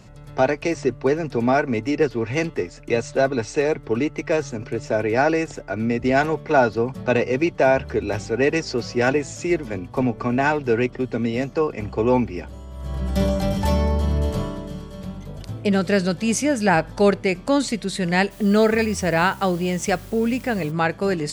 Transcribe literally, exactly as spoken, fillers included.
para que se puedan tomar medidas urgentes y establecer políticas empresariales a mediano plazo para evitar que las redes sociales sirvan como canal de reclutamiento en Colombia. En otras noticias, la Corte Constitucional no realizará audiencia pública en el marco del